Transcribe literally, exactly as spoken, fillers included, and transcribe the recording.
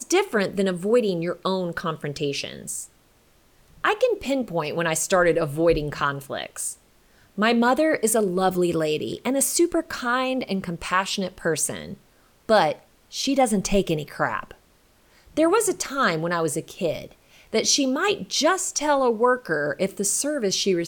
It's different than avoiding your own confrontations. I can pinpoint when I started avoiding conflicts. My mother is a lovely lady and a super kind and compassionate person, but she doesn't take any crap. There was a time when I was a kid that she might just tell a worker if the service she